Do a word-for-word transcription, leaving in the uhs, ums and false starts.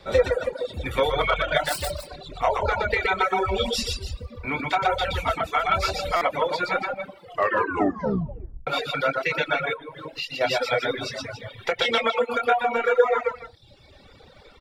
Malagasy aoka tanteranareo mihitsy no tatatra ny fanavanazy ara-baozana ara-fandatenanareo sy asanareo izy. Takina manokana anareo